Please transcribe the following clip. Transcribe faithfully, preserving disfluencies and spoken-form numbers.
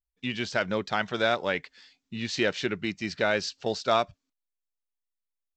you just have no time for that? Like U C F should have beat these guys full stop?